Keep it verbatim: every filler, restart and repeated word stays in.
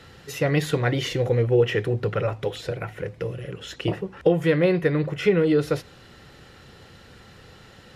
sia messo malissimo come voce, tutto per la tosse, il raffreddore, lo schifo. Ovviamente non cucino io stasera.